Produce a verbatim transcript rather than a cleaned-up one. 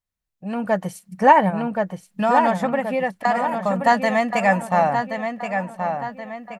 Nunca te, claro, nunca te, no, no, yo claro, prefiero estar no, no, yo prefiero constantemente estar cansada, constantemente cansada, constantemente